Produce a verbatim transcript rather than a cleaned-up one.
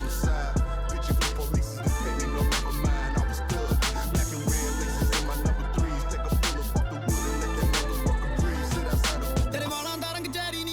side. Bitches with police and pay me no rubber mind. I was stuck. Black and red laces in my number threes. Take a pull up off the wood and let that motherfucker breathe. Sit outside of